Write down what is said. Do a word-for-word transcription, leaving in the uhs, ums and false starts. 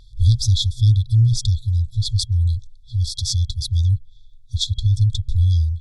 Perhaps I should find it in my stocking on Christmas morning, he used to say to his mother, as she told him to pray on.